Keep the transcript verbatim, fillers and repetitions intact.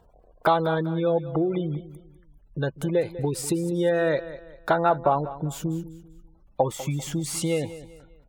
kanganio boli natile bosenye kangabang kusu osuisu sien